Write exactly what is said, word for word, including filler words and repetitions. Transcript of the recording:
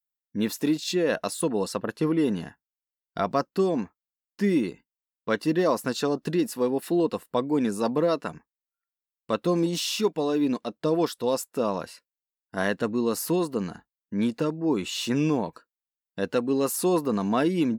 не встречая особого сопротивления. А потом ты потерял сначала треть своего флота в погоне за братом, потом еще половину от того, что осталось. А это было создано не тобой, щенок. Это было создано моим